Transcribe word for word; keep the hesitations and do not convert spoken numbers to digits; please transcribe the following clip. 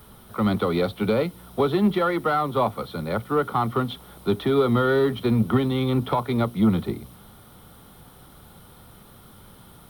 Sacramento yesterday was in Jerry Brown's office, and after a conference, the two emerged and grinning and talking up unity.